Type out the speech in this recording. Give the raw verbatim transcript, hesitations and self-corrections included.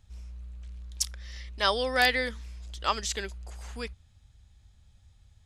Now, Will Ryder, I'm just gonna quick